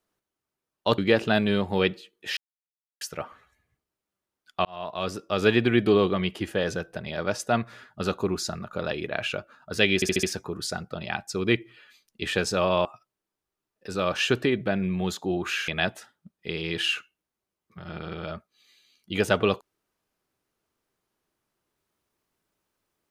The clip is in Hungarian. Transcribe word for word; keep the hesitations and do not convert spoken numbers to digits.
attól függetlenül, hogy extra. Az, az egyedüli dolog, ami kifejezetten élveztem, az a Coruscantnak a leírása. Az egész rész a Coruscanton játszódik, és ez a, ez a sötétben mozgós énet, és uh, igazából a